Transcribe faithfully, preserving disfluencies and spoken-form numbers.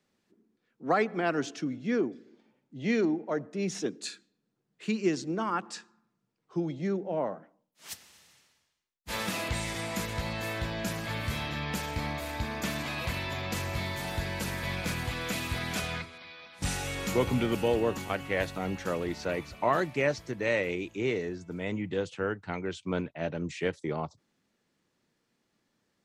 Right matters to you. You are decent. He is not who you are. Welcome to the Bulwark Podcast. I'm Charlie Sykes. Our guest today is the man you just heard, Congressman Adam Schiff, the author